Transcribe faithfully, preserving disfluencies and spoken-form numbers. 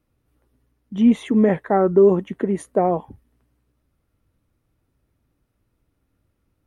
Disse o mercador de cristal